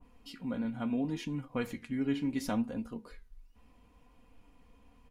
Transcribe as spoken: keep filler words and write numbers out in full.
um einen harmonischen, häufig lyrischen Gesamteindruck.